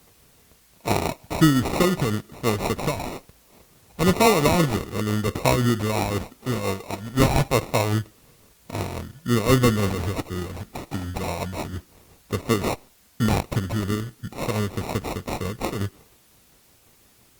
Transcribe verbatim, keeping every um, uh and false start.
to social for success. And it's all around you. I mean, the car you drive, you know, um, your office phone, um, you know, everyone knows that you have to do jobs and the physics, you know, computers, so it's a success, and